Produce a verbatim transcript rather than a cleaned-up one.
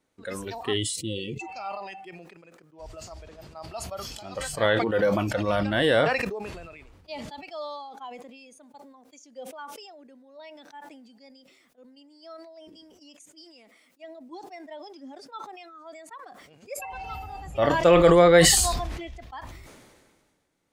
Kalau late case-nya ya. Karena late game mungkin menit ke dua belas sampai dengan enam belas baru Counter Strike udah diamankan Lana ya. Dari kedua mid laner ini. Ya, tapi kalau K W tadi sempat notice juga Fluffy yang udah mulai nge-cutting juga nih minion laning E X P-nya yang ngebuat Pendragon juga harus melakukan yang hal yang sama. Dia sempat melakukan rotasi. Turtle kedua guys. Melakukan clear cepat.